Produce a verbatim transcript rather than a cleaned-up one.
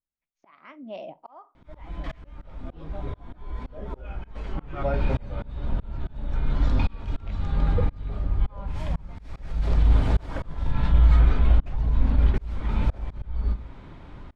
Xả, nghệ, ớt với lại